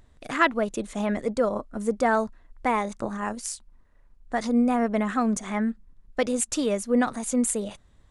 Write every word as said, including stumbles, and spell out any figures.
It had waited for him at the door of the dull, bare little house, but had never been a home to him. But his tears were not let him see it.